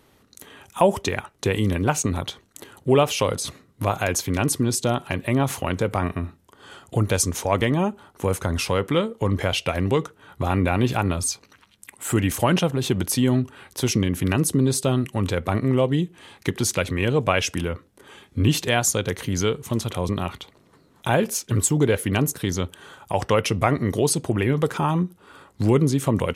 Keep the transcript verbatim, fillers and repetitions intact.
Auch der, der ihn entlassen hat, Olaf Scholz, war als Finanzminister ein enger Freund der Banken. Und dessen Vorgänger, Wolfgang Schäuble und Per Steinbrück, waren da nicht anders. Für die freundschaftliche Beziehung zwischen den Finanzministern und der Bankenlobby gibt es gleich mehrere Beispiele. Nicht erst seit der Krise von zweitausendacht. Als im Zuge der Finanzkrise auch deutsche Banken große Probleme bekamen, wurden sie vom Deutschen